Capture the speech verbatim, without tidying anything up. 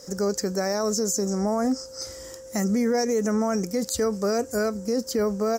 To go to dialysis in the morning and be ready in the morning to get your butt up, get your butt